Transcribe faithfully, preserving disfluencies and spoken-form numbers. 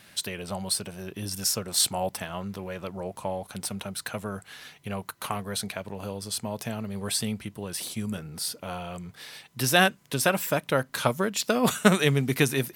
state is almost sort of is this sort of small town, the way that roll call can sometimes cover, you know, Congress and Capitol Hill as a small town. I mean, we're seeing people as humans. Um, does that does that affect our coverage though? I mean, because if